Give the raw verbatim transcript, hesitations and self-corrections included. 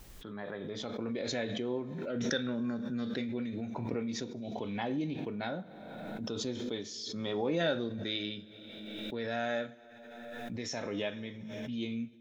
pues me regreso a Colombia. O sea, yo ahorita no, no, no tengo ningún compromiso como con nadie ni con nada. Entonces, pues me voy a donde pueda desarrollarme bien